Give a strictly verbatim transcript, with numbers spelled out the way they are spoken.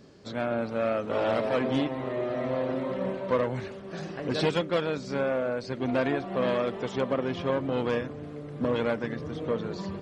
ganes d'agafar el llit, però bueno, això són coses eh, secundàries, però l'actuació a part d'això molt bé, malgrat aquestes coses.